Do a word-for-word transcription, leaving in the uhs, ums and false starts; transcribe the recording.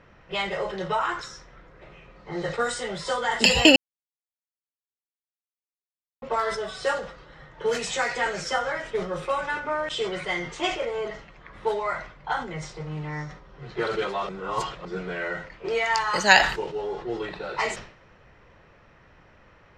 began to open the box, and the person who sold that to them bars of soap. Police tracked down the seller through her phone number. She was then ticketed for a misdemeanor. There's got to be a lot of no's in there. Yeah. Is that? But we'll, we'll leave that. I